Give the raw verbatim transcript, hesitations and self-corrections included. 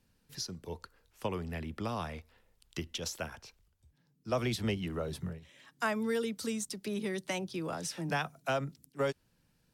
magnificent book, Following Nellie Bly, did just that. Lovely to meet you, Rosemary. I'm really pleased to be here. Thank you, Oswin. Now, um, Rose...